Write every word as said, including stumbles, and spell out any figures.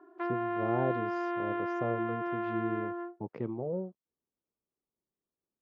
Que vários. Ela gostava muito de Pokémon.